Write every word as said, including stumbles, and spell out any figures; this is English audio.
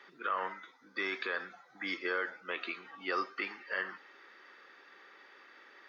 ground, they can be heard making yelping and